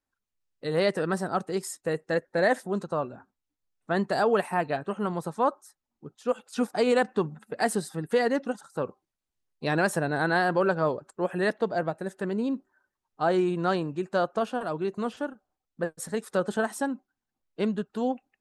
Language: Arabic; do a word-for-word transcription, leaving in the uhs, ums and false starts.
اللي هي تبقى مثلا ار تي اكس تلاتة آلاف وانت طالع. فانت اول حاجه هتروح للمواصفات وتروح تشوف اي لابتوب في اسوس في الفئه دي تروح تختاره. يعني مثلا انا انا بقول لك اهو روح للابتوب اربعة آلاف وثمانين اي تسعة جيل تلتاشر او جيل اتناشر، بس خليك في تلتاشر احسن، ام دوت اتنين